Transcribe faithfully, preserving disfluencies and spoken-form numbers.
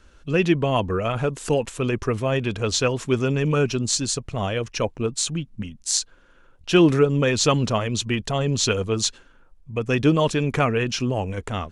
Lady Barbara had thoughtfully provided herself with an emergency supply of chocolate sweetmeats. Children may sometimes be time servers, but they do not encourage long accounts.